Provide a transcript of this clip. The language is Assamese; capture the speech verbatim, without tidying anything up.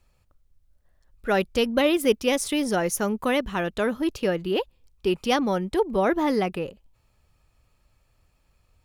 প্ৰত্যেকবাৰেই যেতিয়া শ্ৰী জয়শংকৰে ভাৰতৰ হৈ থিয় দিয়ে তেতিয়া মনটো বৰ ভাল লাগে।